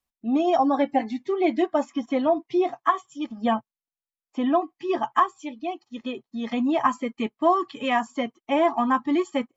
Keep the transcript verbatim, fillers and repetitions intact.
mais on aurait perdu tous les deux parce que c'est l'Empire assyrien. C'est l'Empire assyrien qui, ré, qui régnait à cette époque et à cette ère. On appelait cette